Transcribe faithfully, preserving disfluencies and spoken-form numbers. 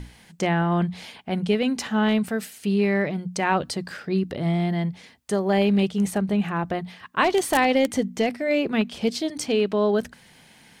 down and giving time for fear and doubt to creep in and delay making something happen, I decided to decorate my kitchen table with